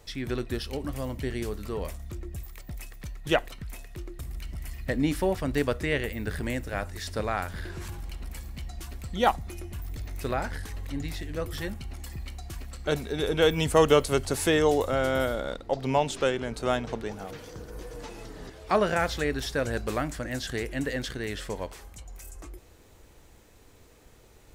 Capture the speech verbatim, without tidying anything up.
Hier wil ik dus ook nog wel een periode door. Ja. Het niveau van debatteren in de gemeenteraad is te laag. Ja. Te laag? In, die, in welke zin? Het niveau dat we te veel uh, op de man spelen en te weinig op de inhoud. Alle raadsleden stellen het belang van Enschede en de Enschedeërs voorop.